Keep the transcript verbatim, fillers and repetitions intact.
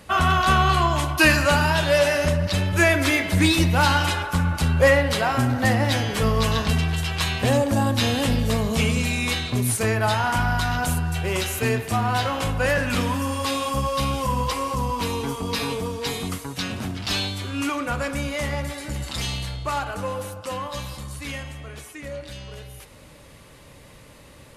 Te daré de mi vida el anhelo, el anhelo, y tú serás ese faro de luz, luna de miel para los dos, siempre, siempre.